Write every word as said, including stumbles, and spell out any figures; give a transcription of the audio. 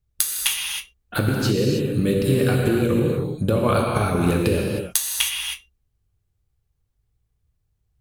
Abicel medye abiro doko apar wiye adek.